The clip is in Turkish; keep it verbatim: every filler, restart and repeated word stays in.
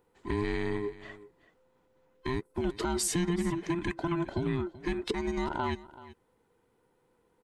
Bu tavsiyelerin hem ekonomik oluyor hem kendine ait